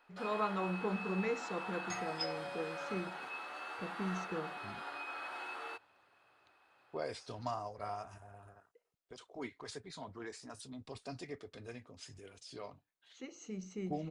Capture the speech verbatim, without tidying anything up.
Trovano un compromesso praticamente, sì, capisco. Questo, Maura, eh, per cui queste qui sono due destinazioni importanti che puoi prendere in considerazione. Sì, sì, sì.